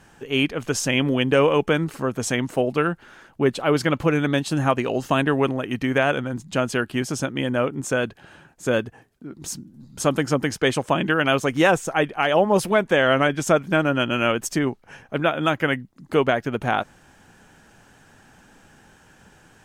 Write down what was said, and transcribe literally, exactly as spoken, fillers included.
eight of the same window open for the same folder, which I was going to put in a mention how the old Finder wouldn't let you do that. And then John Siracusa sent me a note and said, said something, something spatial finder. And I was like, yes, I I almost went there. And I decided, no, no, no, no, no. It's too, I'm not, I'm not going to go back to the path.